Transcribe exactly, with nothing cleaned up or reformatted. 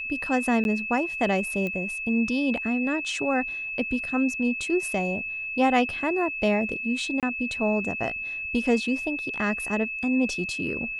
because I am his wife that I say this. Indeed, I am not sure it becomes me to say it. Yet I cannot bear that you should not be told of it, because you think he acts out of enmity to you.